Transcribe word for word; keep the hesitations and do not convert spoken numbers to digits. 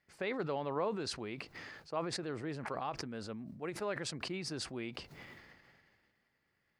favored, though, on the road this week. So obviously there was reason for optimism. What do you feel like are some keys this week